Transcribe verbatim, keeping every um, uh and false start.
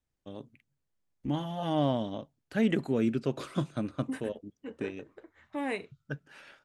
あ、まあ、体力はいるところだなとは思って、はい。